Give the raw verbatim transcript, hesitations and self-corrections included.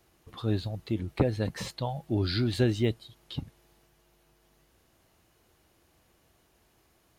Il a représenté le Kazakhstan aux Jeux asiatiques.